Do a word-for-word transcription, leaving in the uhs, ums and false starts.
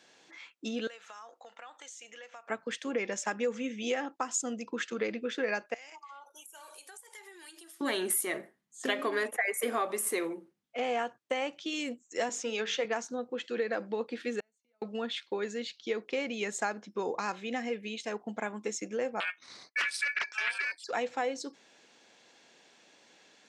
e levar, comprar um tecido e levar para a costureira, sabe? Eu vivia passando de costureira em costureira até... Então, então você teve muita influência para começar esse hobby seu. É, até que, assim, eu chegasse numa costureira boa que fizesse algumas coisas que eu queria, sabe? Tipo, ah, vi na revista, aí eu comprava um tecido e levava. Aí faz o